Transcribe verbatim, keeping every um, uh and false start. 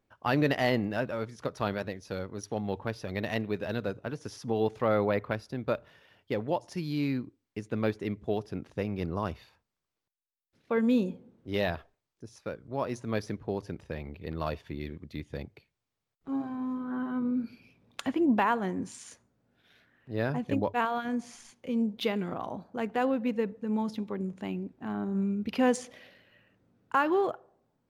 I'm going to end. I, I've just got time, I think, so it was one more question. I'm going to end with another, just a small throwaway question. But yeah, what to you is the most important thing in life? For me? Yeah. Just for, what is the most important thing in life for you, do you think? Um, I think balance. Yeah. I think balance in general, like that would be the, the most important thing. Um, because I will,